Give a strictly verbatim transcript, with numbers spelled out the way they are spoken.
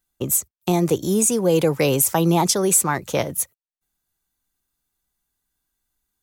and the easy way to raise financially smart kids.